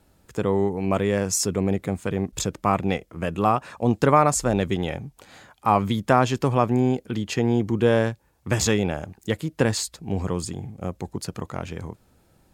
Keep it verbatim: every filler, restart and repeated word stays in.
kterou Marie s Dominikem Ferrym před pár dny vedla. On trvá na své nevině a vítá, že to hlavní líčení bude veřejné. Jaký trest mu hrozí, pokud se prokáže jeho?